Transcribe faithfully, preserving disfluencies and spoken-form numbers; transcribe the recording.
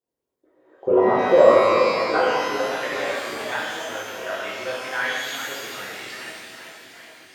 Con la maschera o la maschera?